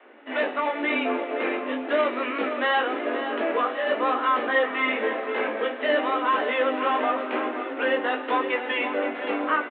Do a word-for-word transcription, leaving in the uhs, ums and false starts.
It's on me, it doesn't matter, whatever I may be, whenever I hear drummer play that funky beat. I